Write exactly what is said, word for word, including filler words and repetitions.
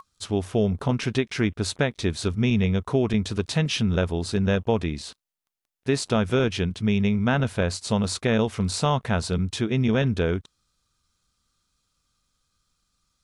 will form contradictory perspectives of meaning according to the tension levels in their bodies. This divergent meaning manifests on a scale from sarcasm to innuendo.